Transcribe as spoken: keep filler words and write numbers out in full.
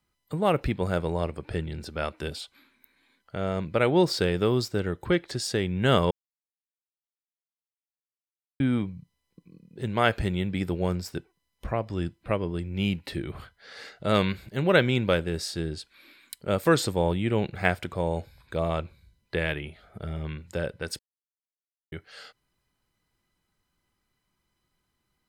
a lot of people have a lot of opinions about this. Um, but I will say those that are quick to say no, to, in my opinion, be the ones that probably probably need to. Um, and what I mean by this is, uh, first of all, you don't have to call God Daddy. Um, that that's you.